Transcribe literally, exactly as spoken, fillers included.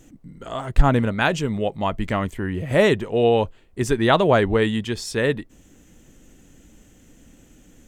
I can't even imagine what might be going through your head. Or is it the other way where you just said,